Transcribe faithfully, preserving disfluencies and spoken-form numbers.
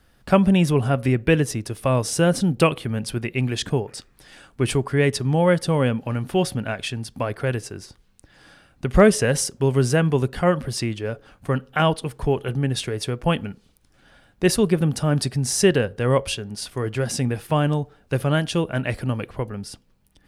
Companies will have the ability to file certain documents with the English court, which will create a moratorium on enforcement actions by creditors. The process will resemble the current procedure for an out-of-court administrator appointment. This will give them time to consider their options for addressing their final, their financial and economic problems.